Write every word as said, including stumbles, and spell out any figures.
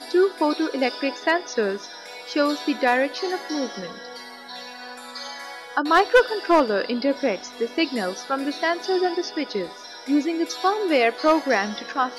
Two photoelectric sensors shows the direction of movement. A microcontroller interprets the signals from the sensors and the switches, using its firmware program to transmit